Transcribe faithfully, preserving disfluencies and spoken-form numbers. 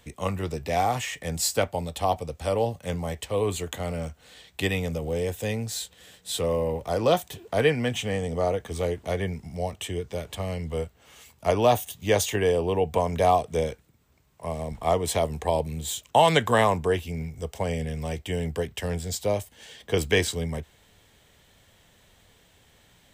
under the dash and step on the top of the pedal, and my toes are kind of getting in the way of things. So I left, I didn't mention anything about it because I, I didn't want to at that time, but I left yesterday a little bummed out that um, I was having problems on the ground breaking the plane and like doing brake turns and stuff, because basically my